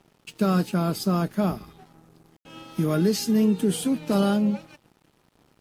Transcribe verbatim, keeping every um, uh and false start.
Kita Cha Sa Ka. You are listening to Sutalang